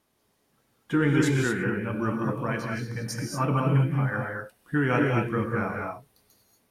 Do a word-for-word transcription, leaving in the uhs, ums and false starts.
During this period, a number of uprisings against the Ottoman Empire periodically broke out.